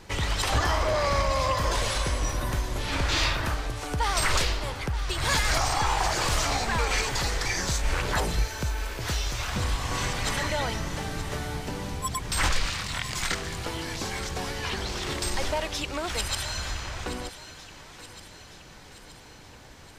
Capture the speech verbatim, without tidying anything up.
Better keep moving.